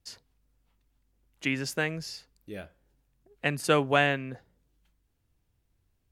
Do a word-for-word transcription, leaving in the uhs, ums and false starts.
Jesus things. Yeah. And so when